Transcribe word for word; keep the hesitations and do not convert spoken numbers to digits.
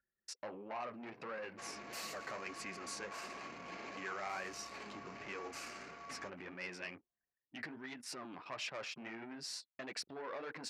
A lot of new threads are coming season six. Your eyes, keep them peeled. It's going to be amazing. You can read some hush hush news and explore other conspiracies.